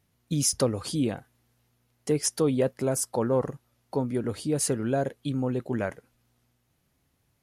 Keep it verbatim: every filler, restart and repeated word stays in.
Histología: Texto y atlas color con biología celular y molecular.